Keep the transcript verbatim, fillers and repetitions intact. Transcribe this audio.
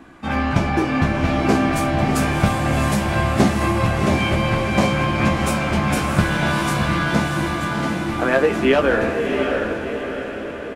I mean, I think the other